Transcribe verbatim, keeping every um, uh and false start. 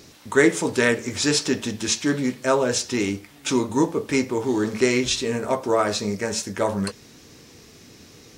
Grateful Dead existed to distribute L S D to a group of people who were engaged in an uprising against the government.